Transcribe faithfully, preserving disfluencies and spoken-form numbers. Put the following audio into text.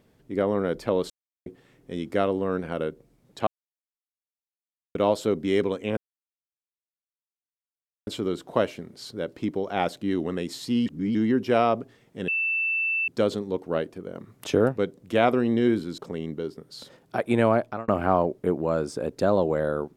You got to learn how to tell a story, and you got to learn how to talk, but also be able to answer answer those questions that people ask you when they see you do your job and it doesn't look right to them. Sure. But gathering news is clean business. Uh, you know, I, I don't know how it was at Delaware